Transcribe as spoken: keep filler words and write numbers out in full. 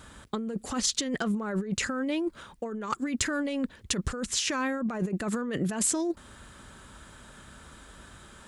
On the question of my returning or not returning to Perthshire by the government vessel,